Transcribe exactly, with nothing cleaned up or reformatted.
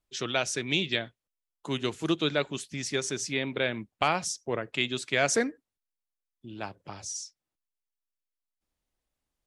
La semilla cuyo fruto es la justicia se siembra en paz por aquellos que hacen la paz.